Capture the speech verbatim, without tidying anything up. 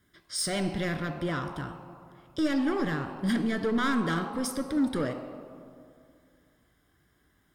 sempre arrabbiata. E allora la mia domanda a questo punto è: